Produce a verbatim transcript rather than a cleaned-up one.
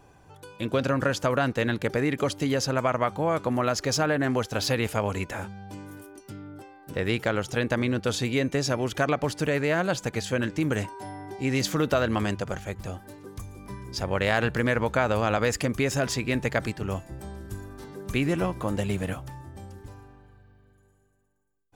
Encuentra un restaurante en el que pedir costillas a la barbacoa como las que salen en vuestra serie favorita. Dedica los treinta minutos siguientes a buscar la postura ideal hasta que suene el timbre y disfruta del momento perfecto. Saborear el primer bocado a la vez que empieza el siguiente capítulo. Pídelo con Deliveroo.